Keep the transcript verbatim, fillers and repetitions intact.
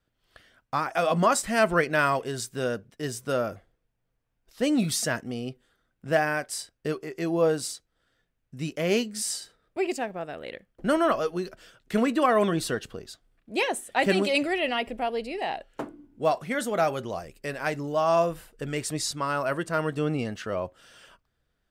I, a must-have right now is the is the thing you sent me that it, it, it was the eggs. We can talk about that later. No, no, no. We, can we do our own research, please? Yes, I can think we, Ingrid and I could probably do that. Well, here's what I would like, and I love, it makes me smile every time we're doing the intro.